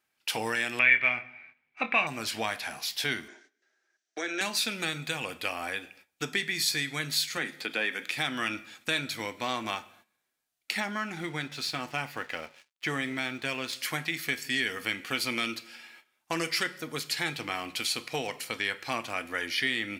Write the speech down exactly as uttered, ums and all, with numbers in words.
Tory and Labour, Obama's White House too. When Nelson Mandela died, the B B C went straight to David Cameron, then to Obama. Cameron, who went to South Africa during Mandela's twenty-fifth year of imprisonment, on a trip that was tantamount to support for the apartheid regime,